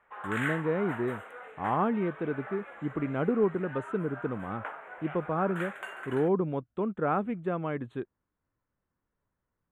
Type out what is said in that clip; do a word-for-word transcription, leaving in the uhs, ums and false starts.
என்னங்க இது, ஆள் ஏத்துறதுக்கு இப்படி நடு ரோட்டுல பஸ் நிறுத்தணுமா? இப்ப பாருங்க, ரோடு மொத்தம் டிராஃபிக் ஜாம் ஆயிடுச்சு.